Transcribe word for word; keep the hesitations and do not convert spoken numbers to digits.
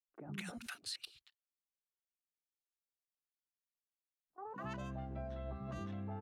gern, gern Verzicht.